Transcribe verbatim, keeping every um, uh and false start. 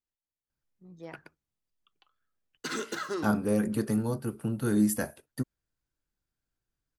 Ya. A ver, yo tengo otro punto de vista.